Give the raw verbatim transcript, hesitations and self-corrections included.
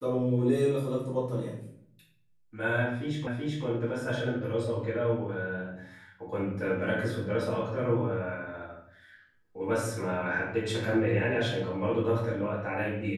طب وليه اللي خلاك تبطل يعني؟ ما فيش ما فيش كنت بس عشان الدراسة وكده و... وكنت بركز في الدراسة أكتر و... وبس ما حبيتش أكمل يعني عشان كان برضو ضغط الوقت عليا كبير.